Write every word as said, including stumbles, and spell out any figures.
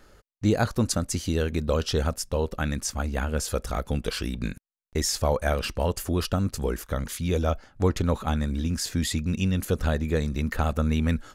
Die achtundzwanzigjährige Deutsche hat dort einen Zweijahresvertrag unterschrieben. S V R-Sportvorstand Wolfgang Fiala wollte noch einen linksfüßigen Innenverteidiger in den Kader nehmen